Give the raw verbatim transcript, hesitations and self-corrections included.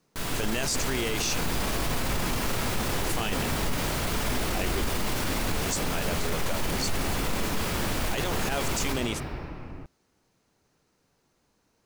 Fenestriation. Find it. I would just might have to look up this. I don't have too many